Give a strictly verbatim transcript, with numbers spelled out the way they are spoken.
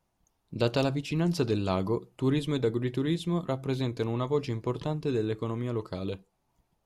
Data la vicinanza del lago, turismo ed agriturismo rappresentano una voce importante dell'economia locale.